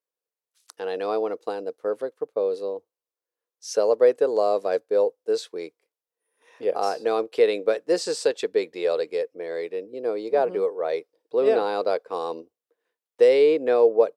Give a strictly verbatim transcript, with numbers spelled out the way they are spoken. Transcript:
And I know I want to plan the perfect proposal, celebrate the love I've built this week. Yes. Uh, no, I'm kidding. But this is such a big deal to get married. And, you know, you got to mm-hmm. do it right. Blue Nile dot com. They know what